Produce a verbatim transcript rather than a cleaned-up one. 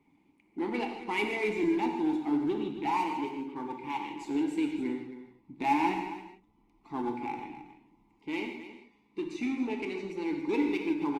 Remember that primaries and methyls are really bad at making carbocations. So I'm going to say here, bad carbocation. Okay? The two mechanisms that are good at making carbocations